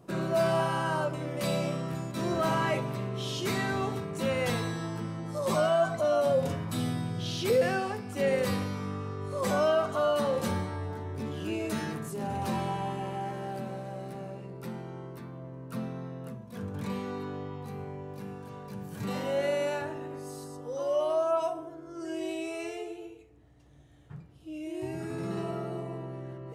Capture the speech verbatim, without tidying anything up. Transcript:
love me like you did. Oh, oh, you did. Oh, oh, you died. There's only you.